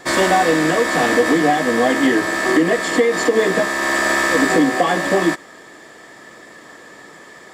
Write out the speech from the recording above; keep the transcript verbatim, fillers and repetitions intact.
Sold out in no time, but we have them right here. Your next chance to win between five twenty